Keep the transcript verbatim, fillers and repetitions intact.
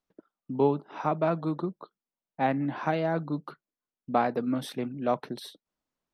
both Habaguguk and Hayaguk by the Muslim locals.